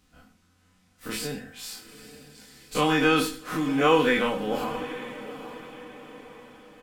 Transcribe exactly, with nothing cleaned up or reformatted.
for sinners. It's only those who know they don't belong